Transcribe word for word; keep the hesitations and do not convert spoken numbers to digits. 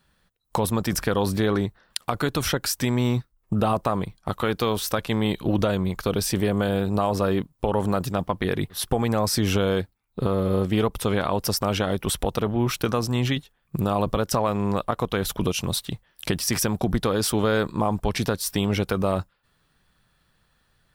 kozmetické rozdiely. Ako je to však s tými dátami? Ako je to s takými údajmi, ktoré si vieme naozaj porovnať na papieri? Spomínal si, že výrobcovia aut sa snažia aj tú spotrebu už teda znížiť, no ale predsa len ako to je v skutočnosti? Keď si chcem kúpiť to es ú vé, mám počítať s tým, že teda